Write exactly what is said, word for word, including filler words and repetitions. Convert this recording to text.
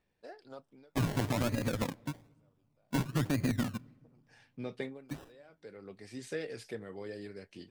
¿Eh? No, no, no tengo ni idea, pero lo que sí sé es que me voy a ir de aquí.